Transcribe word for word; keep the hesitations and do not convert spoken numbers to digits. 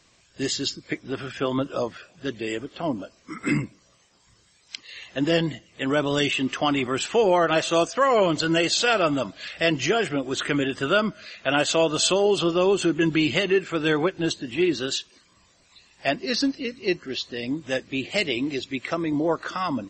This is the, the fulfillment of the Day of Atonement. And then in Revelation twenty verse four, and I saw thrones and they sat on them, and judgment was committed to them. And I saw the souls of those who had been beheaded for their witness to Jesus. And isn't it interesting that beheading is becoming more common